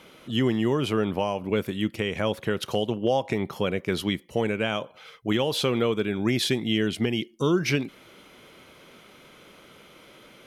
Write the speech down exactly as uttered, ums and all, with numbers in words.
you and yours are involved with at U K Healthcare. It's called a walk-in clinic, as we've pointed out. We also know that in recent years, many urgent